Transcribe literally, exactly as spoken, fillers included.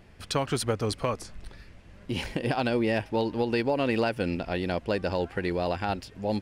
Talk to us about those putts. Yeah, I know, yeah. Well, well, the one on eleven, uh, you know, I played the hole pretty well. I had one